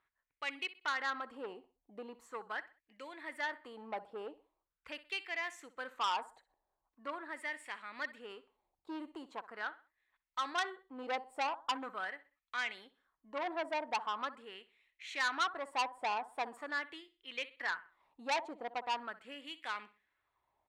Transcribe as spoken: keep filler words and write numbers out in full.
पंडिप्पाडामध्ये दिलीप सोबत दोन हजार तीन मध्ये थेक्केकरा सुपरफास्ट, दोन हजार सहा मध्ये कीर्ती चक्र, अमल नीरदचा अनवर आणि दोन हजार दहा मध्ये श्यामा प्रसादचा सनसनाटी इलेक्ट्रा या चित्रपटांमध्येही काम